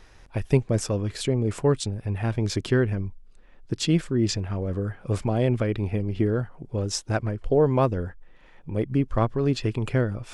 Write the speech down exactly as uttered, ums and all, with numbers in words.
I think myself extremely fortunate in having secured him. The chief reason, however, of my inviting him here was that my poor mother might be properly taken care of.